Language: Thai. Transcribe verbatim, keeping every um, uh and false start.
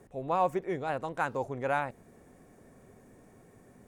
ผมว่าออฟฟิศอื่นก็อาจจะต้องการตัวคุณก็ได้